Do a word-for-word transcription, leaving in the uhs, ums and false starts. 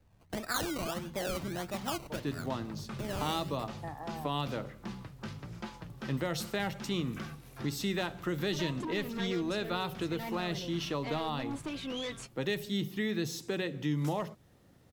And I learned there is a mental health book. Did ones, Abba, Father. In verse thirteen, we see that provision. If ye live after the flesh, ye shall die. But if ye through the Spirit do mortal